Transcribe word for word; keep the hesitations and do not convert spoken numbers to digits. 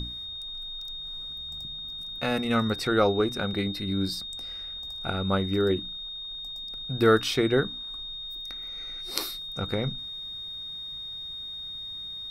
And in our material weight, I'm going to use uh, my V-Ray dirt shader. Okay.